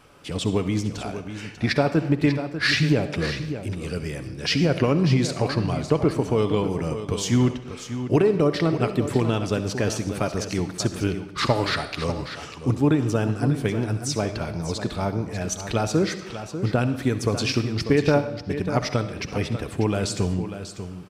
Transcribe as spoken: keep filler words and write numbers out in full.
aus Oberwiesenthal. Die startet mit dem Skiathlon in ihrer W M. Der Skiathlon hieß auch schon mal Doppelverfolger oder Pursuit oder in Deutschland nach dem Vornamen seines geistigen Vaters Georg Zipfel Schorschathlon und wurde in seinen Anfängen an zwei Tagen ausgetragen, erst klassisch und dann vierundzwanzig Stunden später mit dem Abstand entsprechend der Vorleistung